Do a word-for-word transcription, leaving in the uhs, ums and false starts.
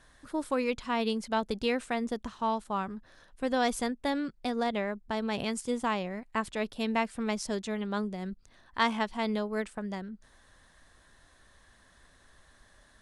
Thankful for your tidings about the dear friends at the Hall Farm, for though I sent them a letter by my aunt's desire, after I came back from my sojourn among them, I have had no word from them.